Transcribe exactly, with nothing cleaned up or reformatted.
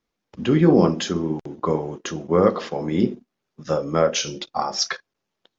“Do you want to go to work for me?” the merchant asked.